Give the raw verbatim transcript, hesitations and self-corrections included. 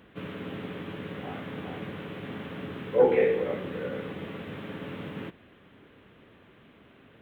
Okay, well,